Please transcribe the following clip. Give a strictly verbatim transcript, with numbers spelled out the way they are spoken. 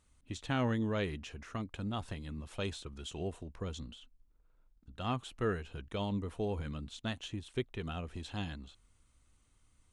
His towering rage had shrunk to nothing in the face of this awful presence. The dark spirit had gone before him and snatched his victim out of his hands.